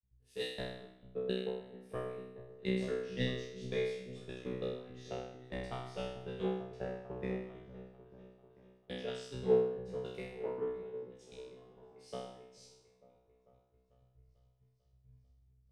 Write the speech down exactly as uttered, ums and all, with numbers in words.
from these are shins, spacers between the life side and top side of the door. Adjust the door until the camera reveals its evenly on all sides.